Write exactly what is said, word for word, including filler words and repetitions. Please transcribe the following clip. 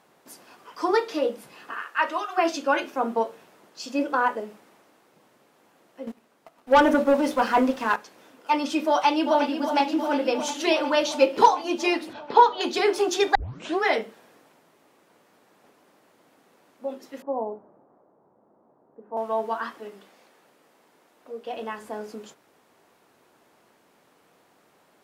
Colour kids. I, I don't know where she got it from, but she didn't like them. And one of her brothers were handicapped. And if she thought anybody was making fun of him, straight away she'd be, pop your jukes, pop your jukes, and she'd let through him. Once before, before all what happened, we were getting ourselves in trouble.